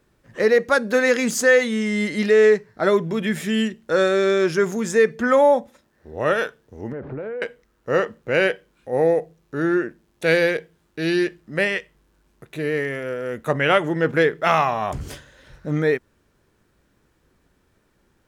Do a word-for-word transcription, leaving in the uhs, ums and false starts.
Et les pattes de l'hérissé, il, il est à l'autre bout du fil. Euh, je vous ai plomb. Ouais, vous m'appelez E P O U T I. Mais, ok, euh, comme est là que vous m'appelez. Ah, mais...